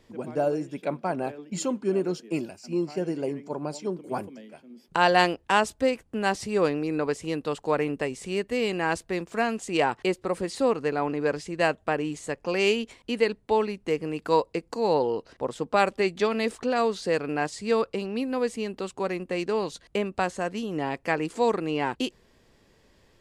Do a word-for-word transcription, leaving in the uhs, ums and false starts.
igualdades de campana y son pioneros en la ciencia de la información cuántica. Alain Aspect nació en mil novecientos cuarenta y siete en Aspen, Francia. Es profesor de la Universidad Paris-Saclay y del Politécnico École. Por su parte, John F. Clauser nació en mil novecientos cuarenta y dos en Pasadena, California, y